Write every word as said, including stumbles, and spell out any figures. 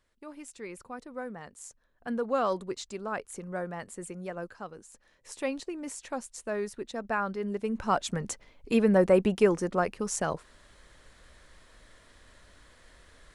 Your history is quite a romance, and the world, which delights in romances in yellow covers, strangely mistrusts those which are bound in living parchment, even though they be gilded like yourself.